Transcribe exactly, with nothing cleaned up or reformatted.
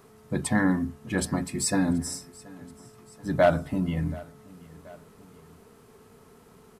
The term "just my two cents" is about opinion.